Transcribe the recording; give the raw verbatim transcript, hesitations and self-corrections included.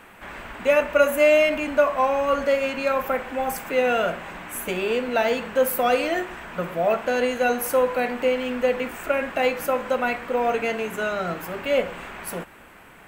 They are present in the all the area of atmosphere. Same like the soil, the water is also containing the different types of the microorganisms. Okay, so